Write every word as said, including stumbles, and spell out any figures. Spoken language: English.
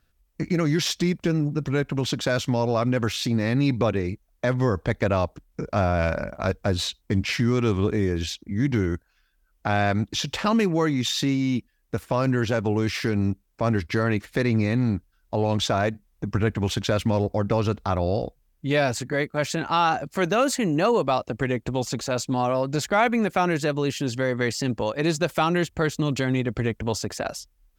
you know, you're steeped in the predictable success model. I've never seen anybody ever pick it up uh, as intuitively as you do. Um, so tell me where you see the founder's evolution, founder's journey fitting in alongside the predictable success model, or does it at all? Yeah, it's a great question. Uh, for those who know about the predictable success model, describing the founder's evolution is very, very simple. It is the founder's personal journey to predictable success.